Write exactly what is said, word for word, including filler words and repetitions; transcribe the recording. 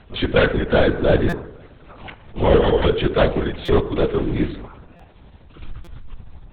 читать летает сзади. Может, читать улетел куда-то вниз.